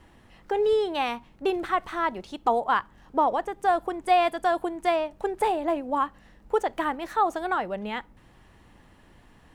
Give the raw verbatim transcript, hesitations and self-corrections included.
ก็นี่ไงดินพาดพาดอยู่ที่โต๊ะอะบอกว่าจะเจอคุณเจจะเจอคุณเจคุณเจอะไรวะผู้จัดการไม่เข้าซะหน่อยวันเนี้ย